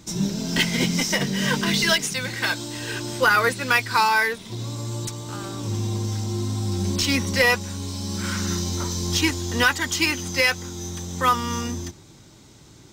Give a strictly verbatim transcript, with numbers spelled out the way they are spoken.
I actually like stupid crap. Flowers in my cars. Um, cheese dip. Cheese, nacho cheese dip from